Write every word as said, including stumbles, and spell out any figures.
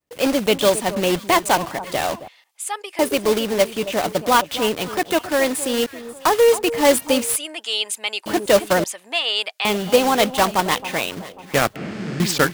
individuals have made bets on crypto. Some because they believe in the future of the blockchain and cryptocurrency, others because they've seen the gains many crypto firms have made and they want to jump on that train. Yeah, research